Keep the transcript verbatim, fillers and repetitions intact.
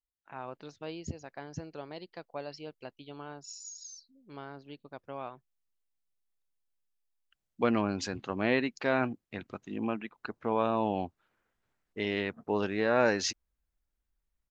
a otros países acá en Centroamérica, ¿cuál ha sido el platillo más, más rico que ha probado? Bueno, en Centroamérica, el platillo más rico que he probado, eh, podría decir